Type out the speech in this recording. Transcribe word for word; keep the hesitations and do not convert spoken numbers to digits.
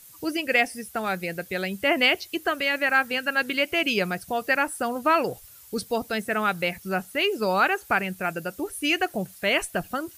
Os ingressos estão à venda pela internet e também haverá venda na bilheteria, mas com alteração no valor. Os portões serão abertos às seis horas para a entrada da torcida, com festa, fanfarra